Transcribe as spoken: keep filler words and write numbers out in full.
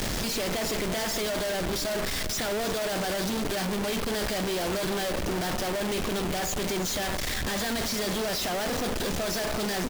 شرکت که درس یاد دارد دوستان سواد داره بر از اون راهنمایی کنه که به اولاد ما بتوان میکنم دست بدین شد از همه چیز از او از شوهر خود حفاظت کنه، از